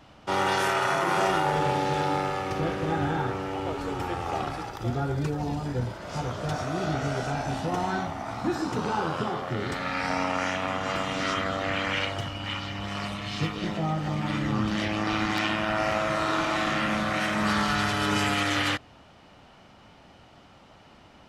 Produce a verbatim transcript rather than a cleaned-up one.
You got a year on to how to strap it easy, bring it back and fly. This is the guy to talk to. sixty-five miles.